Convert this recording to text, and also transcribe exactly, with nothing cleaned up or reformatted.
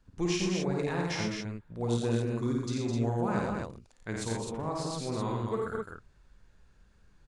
Pushing away action was then a good deal more violent, and so the process went on quicker.